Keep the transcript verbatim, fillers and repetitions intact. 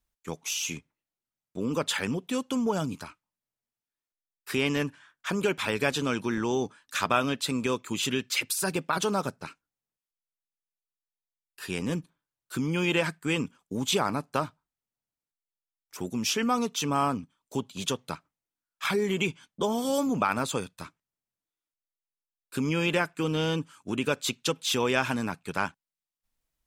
역시 뭔가 잘못되었던 모양이다. 그 애는 한결 밝아진 얼굴로 가방을 챙겨 교실을 잽싸게 빠져나갔다. 그 애는 금요일에 학교엔 오지 않았다. 조금 실망했지만 곧 잊었다. 할 일이 너무 많아서였다. 금요일의 학교는 우리가 직접 지어야 하는 학교다.